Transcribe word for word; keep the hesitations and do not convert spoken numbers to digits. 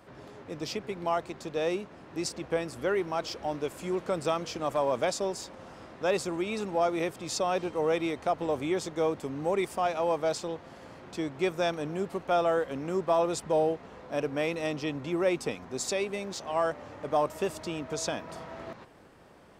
In the shipping market today, this depends very much on the fuel consumption of our vessels. That is the reason why we have decided already a couple of years ago to modify our vessel, to give them a new propeller, a new bulbous bow and a main engine derating. The savings are about fifteen percent.